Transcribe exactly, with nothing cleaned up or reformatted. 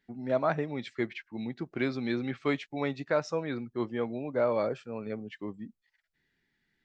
me amarrei muito, fiquei, tipo, muito preso mesmo, e foi, tipo, uma indicação mesmo, que eu vi em algum lugar, eu acho, não lembro onde que eu vi.